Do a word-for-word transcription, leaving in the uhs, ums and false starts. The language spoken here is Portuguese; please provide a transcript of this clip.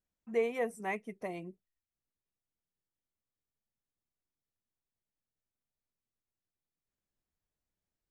cadeias, né, que tem.